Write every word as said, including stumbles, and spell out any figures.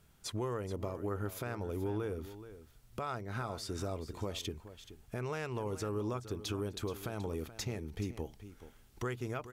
It's worrying about where her family will live. Buying a house is out of the question, and landlords are reluctant to rent to a family of ten people. Breaking up